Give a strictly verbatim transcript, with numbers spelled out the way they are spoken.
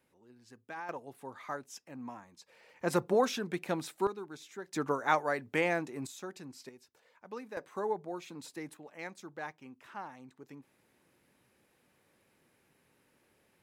It is a battle for hearts and minds. As abortion becomes further restricted or outright banned in certain states, I believe that pro-abortion states will answer back in kind with